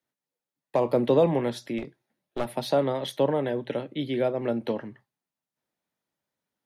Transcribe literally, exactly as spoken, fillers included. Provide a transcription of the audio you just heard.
Pel cantó del monestir, la façana es torna neutra i lligada amb l'entorn.